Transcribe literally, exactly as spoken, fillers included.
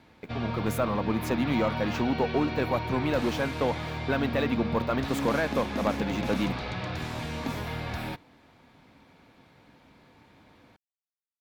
E comunque quest'anno la polizia di New York ha ricevuto oltre quattromiladuecento lamentele di comportamento scorretto da parte dei cittadini.